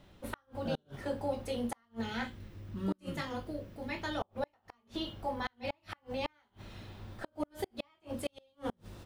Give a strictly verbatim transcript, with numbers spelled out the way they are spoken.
ฟังกูดิคือกูจริงจังนะกูจริงจังแล้วกูกูไม่ตลกด้วยกับการที่กูมาไม่ได้ครั้งเนี้ยคือกูรู้สึกแย่จริง